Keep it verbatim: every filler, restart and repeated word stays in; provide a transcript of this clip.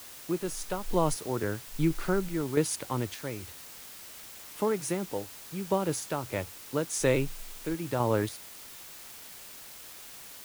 With a stop-loss order, you curb your risk on a trade. For example, you bought a stock at, let's say, thirty dollars.